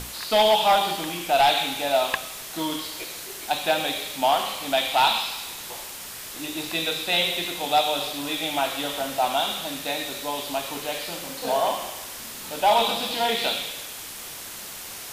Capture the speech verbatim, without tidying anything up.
so hard to believe that I can get a good academic mark in my class. It's in the same difficult level as leaving my dear friend Daman and then as well as Michael Jackson from tomorrow. But that was the situation.